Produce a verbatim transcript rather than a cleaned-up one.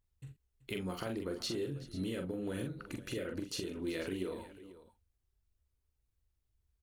I mwaka alip acel mia abongwen ki pyera abicel wiya aryo